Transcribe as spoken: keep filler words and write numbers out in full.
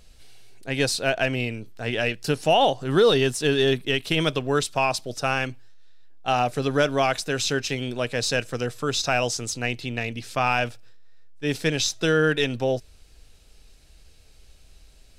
I guess, I, I mean, I, I to fall. It really, it's it, it came at the worst possible time. Uh, for the Red Rocks, they're searching, like I said, for their first title since nineteen ninety-five. They finished third in both